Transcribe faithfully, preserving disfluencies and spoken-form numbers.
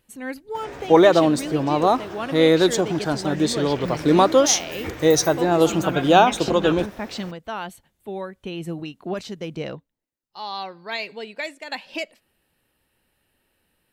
Πολύ ανταγωνιστική ομάδα. Ε, δεν τους έχουμε ξανασυναντήσει λόγω πρωταθλήματος. Ε, συγχαρητήρια να δώσουμε στα παιδιά στο πρώτο ημίχρονο.